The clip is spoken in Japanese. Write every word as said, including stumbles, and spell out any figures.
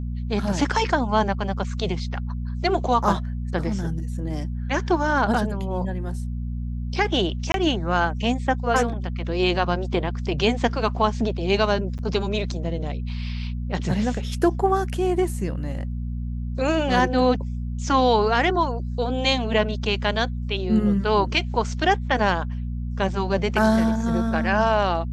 えっと、世はい。界観はなかなか好きでした。でも怖かっあ、たです。そうなんですね。で、あとあ、は、ちょっと気にあの、なります。キャリーキャリーは原作ははい。読んだけど映画は見てなくて、原作が怖すぎて映画はとても見る気になれないやつあれなんかです。人コア系ですよね。うん、あの、割と。そう、あれも怨念恨み系かなっていううのと、ん。結構スプラッタな画像が出てきたりするかああ。ら